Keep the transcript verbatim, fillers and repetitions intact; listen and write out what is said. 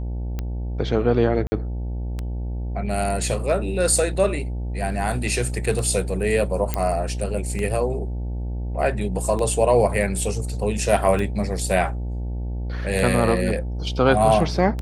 انت شغال ايه على كده؟ انا شغال صيدلي، يعني عندي شيفت كده في صيدليه بروح اشتغل فيها و... وعادي وبخلص واروح، يعني بس هو شيفت طويل شويه حوالي اتناشر ساعه. يا نهار ابيض، اه, تشتغل اتناشر آه ساعة؟